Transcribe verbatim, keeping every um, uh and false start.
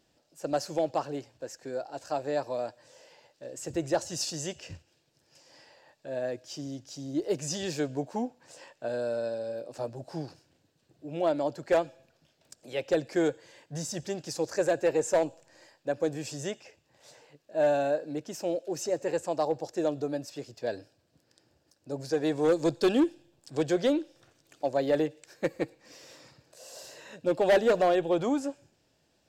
ça m'a souvent parlé, parce qu'à travers euh, cet exercice physique euh, qui, qui exige beaucoup, euh, enfin beaucoup, ou moins, mais en tout cas, il y a quelques disciplines qui sont très intéressantes d'un point de vue physique, euh, mais qui sont aussi intéressantes à reporter dans le domaine spirituel. Donc vous avez vos, votre tenue, vos jogging, on va y aller. Donc on va lire dans Hébreux douze,